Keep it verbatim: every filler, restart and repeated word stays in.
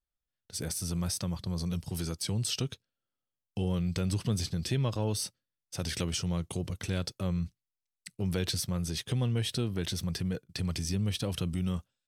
Das erste Semester macht man so ein Improvisationsstück und dann sucht man sich ein Thema raus. Das hatte ich, glaube ich, schon mal grob erklärt, ähm, um welches man sich kümmern möchte, welches man them- thematisieren möchte auf der Bühne.